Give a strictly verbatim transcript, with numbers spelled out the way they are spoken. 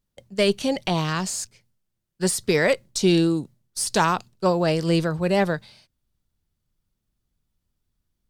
they can ask the spirit to stop, go away, leave, or whatever.